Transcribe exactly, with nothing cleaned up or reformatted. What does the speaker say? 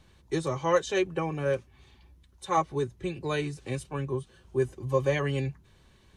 It's a heart-shaped donut topped with pink glaze and sprinkles with Bavarian